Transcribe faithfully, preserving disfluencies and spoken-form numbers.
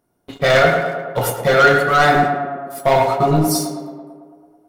A pair of peregrine falcons